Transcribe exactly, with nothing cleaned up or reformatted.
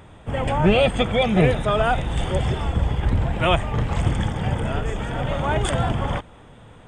Две секунды. Давай.